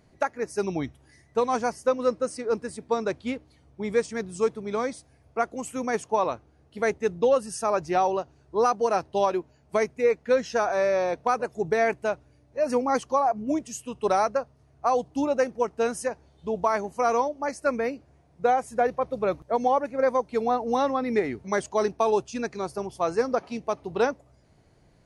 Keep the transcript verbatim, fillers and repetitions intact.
está crescendo muito. Então nós já estamos antecipando aqui um investimento de dezoito milhões para construir uma escola que vai ter doze salas de aula, laboratório, vai ter cancha, é, quadra coberta, quer dizer, uma escola muito estruturada, à altura da importância do bairro Frarão, mas também da cidade de Pato Branco. É uma obra que vai levar o quê? Um, um ano, um ano e meio. Uma escola em Palotina que nós estamos fazendo aqui em Pato Branco,